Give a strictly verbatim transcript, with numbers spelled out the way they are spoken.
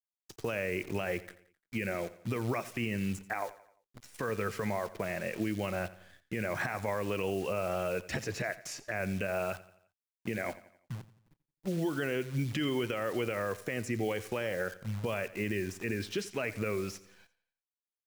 play like, you know, the ruffians out further from our planet. We want to, you know, have our little uh, tete-a-tete, and uh, you know, we're gonna do it with our with our fancy boy flair. But it is it is just like those